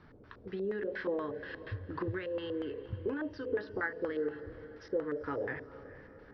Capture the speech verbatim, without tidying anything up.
Beautiful gray, not super sparkling silver color.